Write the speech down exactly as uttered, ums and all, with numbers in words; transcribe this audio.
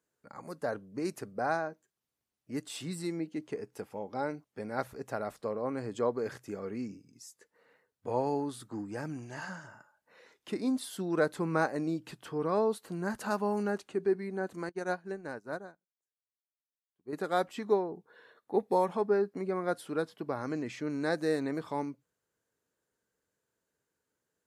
اما در بیت بعد یه چیزی میگه که اتفاقاً به نفع طرفداران حجاب اختیاری است. باز گویم نه، که این صورت و معنی که تو راست نتواند که ببیند مگر اهل نظرت. بیت قبل چی گفت؟ گفت بارها بهت میگم انقدر صورت تو به همه نشون نده، نمیخوام